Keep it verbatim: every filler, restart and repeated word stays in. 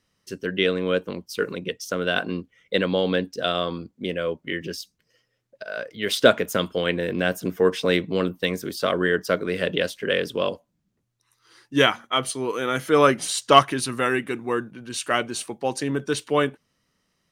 that they're dealing with, and we'll certainly get to some of that in, in a moment. Um, you know, you're just, uh, you're stuck at some point, and that's unfortunately one of the things that we saw reared its ugly head yesterday as well. Yeah, absolutely. And I feel like stuck is a very good word to describe this football team at this point.